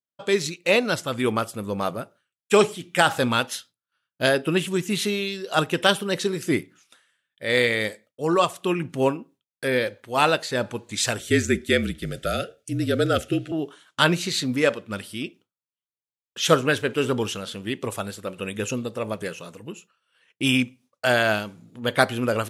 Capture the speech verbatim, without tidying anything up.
παίζει ένα στα δύο μάτς την εβδομάδα και όχι κάθε μάτς, ε, τον έχει βοηθήσει αρκετά στο να εξελιχθεί. Ε, όλο αυτό λοιπόν ε, που άλλαξε από τις αρχές Δεκέμβρη και μετά είναι για μένα αυτό που αν είχε συμβεί από την αρχή, σε ορισμένες περιπτώσεις δεν μπορούσε να συμβεί, προφανέστατα με τον Ίγκασον, ήταν τραυματίας ο άνθρωπος, ή ε, με κάποιες μεταγραφές